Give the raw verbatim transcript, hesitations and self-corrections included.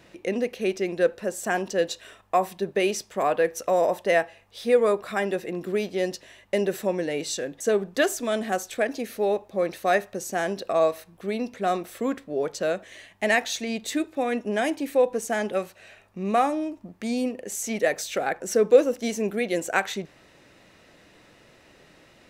indicating the percentage of the base products or of their hero kind of ingredient in the formulation. So this one has twenty-four point five percent of green plum fruit water and actually two point nine four percent of mung bean seed extract. So both of these ingredients actually